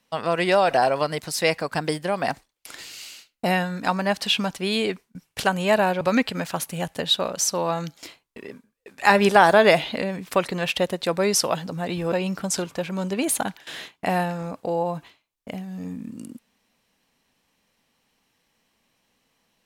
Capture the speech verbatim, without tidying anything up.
vad du gör där och vad ni på Sweco kan bidra med. Ja, men eftersom att vi planerar och jobbar mycket med fastigheter så, så är vi lärare. Folkuniversitetet jobbar ju så. De här är ju inkonsulter som undervisar. Och